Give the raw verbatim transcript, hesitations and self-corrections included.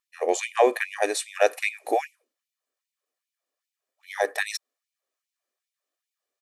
عظيم أوي، كان واحد اسمه نات كينج كول، وواحد تاني